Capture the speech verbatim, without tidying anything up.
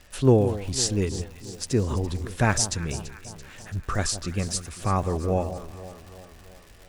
Floor he slid, still holding fast to me, and pressed against the farther wall.